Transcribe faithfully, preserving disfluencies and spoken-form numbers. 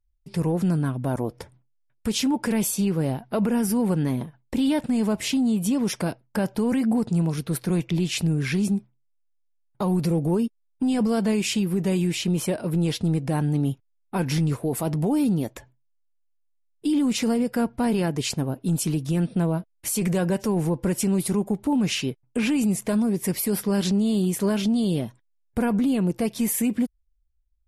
ровно наоборот. Почему красивая, образованная, приятная в общении девушка который год не может устроить личную жизнь, а у другой, не обладающей выдающимися внешними данными, от женихов отбоя нет? Или у человека порядочного, интеллигентного, всегда готового протянуть руку помощи, жизнь становится все сложнее и сложнее, проблемы так и сыплют